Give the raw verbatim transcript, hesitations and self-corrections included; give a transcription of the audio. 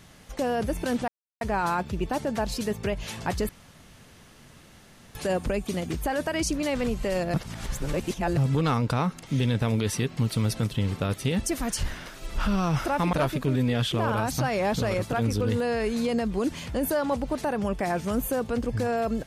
despre întreaga activitate, dar și despre acest proiect inedit. Salutare și bine ai venit, Bună, Anca! Bine te-am găsit, mulțumesc pentru invitație. Ce faci? Ah, traficul, am traficul din Iași la da, ora asta. Așa e, așa e. Traficul e nebun, însă mă bucur tare mult că ai ajuns, pentru că